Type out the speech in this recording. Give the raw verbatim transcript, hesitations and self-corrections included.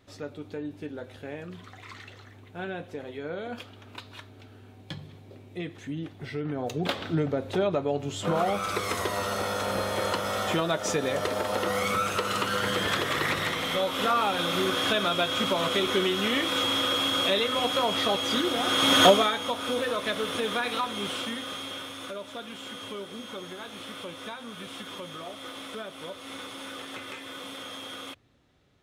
la totalité de la crème à l'intérieur. Et puis je mets en route le batteur, d'abord doucement, puis on accélère. Donc là, la crème a battu pendant quelques minutes. Elle est montée en chantilly. Hein. On va incorporer donc à peu près vingt grammes de sucre. Alors soit du sucre roux comme j'ai là, du sucre canne ou du sucre blanc, peu importe.